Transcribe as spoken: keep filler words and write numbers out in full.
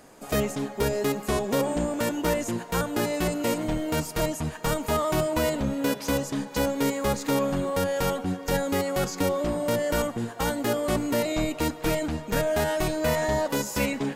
Face waiting for warm embrace. I'm living in the space. I'm following the trace. Tell me what's going on. Tell me what's going on. I'm gonna make you grin. Girl, have you ever seen